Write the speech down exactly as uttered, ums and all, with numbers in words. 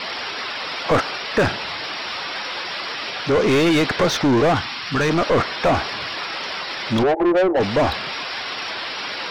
ørte. Da jeg gikk på skolen, ble jeg med ørta. Nå blir jeg mobba.